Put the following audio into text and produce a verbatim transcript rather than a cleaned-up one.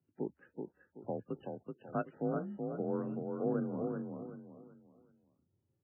book, book, pulpit, pulpit, platform, forum, all in one.